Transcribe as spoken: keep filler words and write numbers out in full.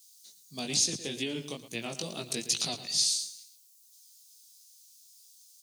Maryse perdió el campeonato ante James.